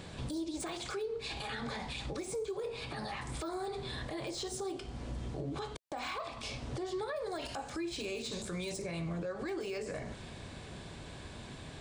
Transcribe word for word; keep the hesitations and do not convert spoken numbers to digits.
Edie's ice cream, and I'm gonna listen to it, and I'm gonna have fun. And it's just like, what the heck? There's not even like appreciation for music anymore. There really isn't.